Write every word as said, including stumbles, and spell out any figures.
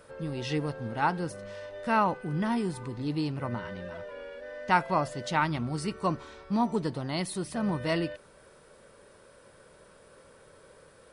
nju i životnu radost, kao u najuzbudljivijim romanima. Takva osjećanja muzikom mogu da donesu samo veliki